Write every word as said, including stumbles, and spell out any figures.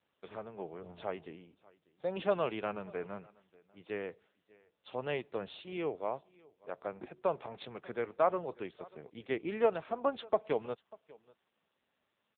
하는 거고요. 자, 이제 이 생셔널이라는 데는 이제 전에 있던 씨이오가 약간 했던 방침을 그대로 따른 것도 있었어요. 이게 일 년에 한 번씩밖에 없는